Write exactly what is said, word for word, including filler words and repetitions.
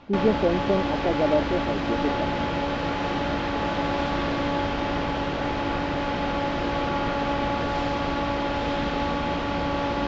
तुझे टेन्शन आता जाल्यार तें हलकें जाता.